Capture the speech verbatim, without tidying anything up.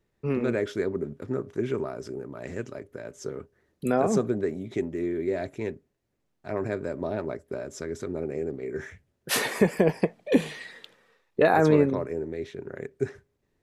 I'm not Mm. actually able to, I'm not visualizing it in my head like that. So that's No? something that you can do. Yeah, I can't, I don't have that mind like that. So I guess I'm not an animator. Yeah, I That's what I call mean, it, animation, right?